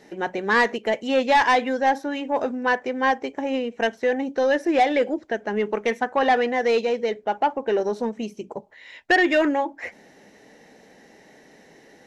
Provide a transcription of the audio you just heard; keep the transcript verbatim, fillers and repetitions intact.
matemáticas, y ella ayuda a su hijo en matemáticas y fracciones y todo eso, y a él le gusta también, porque él sacó la vena de ella y del papá, porque los dos son físicos, pero yo no.